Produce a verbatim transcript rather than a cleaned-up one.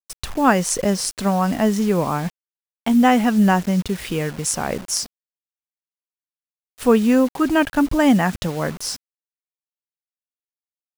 twice as strong as you are, and I have nothing to fear besides. For you could not complain afterwards.